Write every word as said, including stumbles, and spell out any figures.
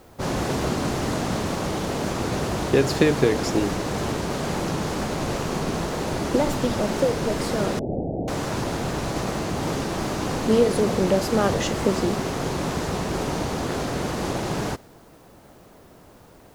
Jetzt Fehlpixen. Lass dich auf Fehlpix hören. Wir suchen das Magische für sie.